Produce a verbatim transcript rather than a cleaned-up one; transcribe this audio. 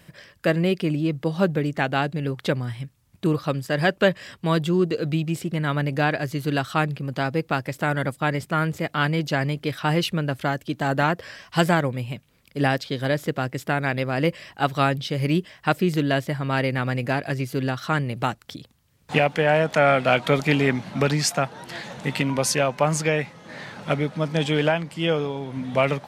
करने के लिए बहुत बड़ी तादाद में लोग जमा हैं। तुर्खम सरहद पर मौजूद बीबीसी के नामानिगार अजीजुल्लाह खान के मुताबिक पाकिस्तान और अफगानिस्तान से आने जाने के ख्वाहिशमंद अफराद की तादाद हज़ारों में है। इलाज की गरज से पाकिस्तान आने वाले अफगान शहरी हफीजुल्लाह से हमारे नामानिगार अजीजुल्लाह खान ने बात की। यहाँ पे आया था, डॉक्टर के लिए मरीज था, लेकिन बस यहाँ फंस गए। अभी हुकूमत ने जो ऐलान किया बॉर्डर